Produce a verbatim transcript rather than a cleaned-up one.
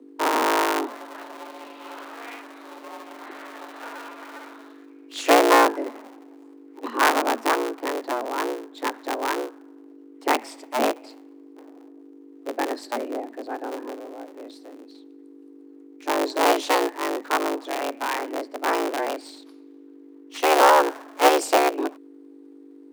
Srimad Bhagavatam, Canto one, Chapter one, Text eight. You better stay here because I don't know how to write these things. Translation and commentary by His Divine Grace, Srila A C